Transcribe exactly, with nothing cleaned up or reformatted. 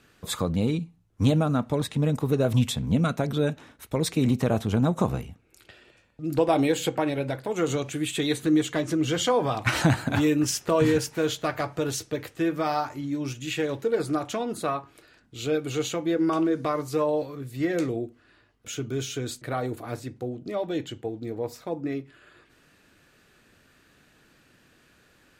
wschodniej nie ma na polskim rynku wydawniczym. Nie ma także w polskiej literaturze naukowej. Dodam jeszcze, panie redaktorze, że oczywiście jestem mieszkańcem Rzeszowa, więc to jest też taka perspektywa już dzisiaj o tyle znacząca, że w Rzeszowie mamy bardzo wielu przybyszy z krajów Azji Południowej czy Południowo-Wschodniej.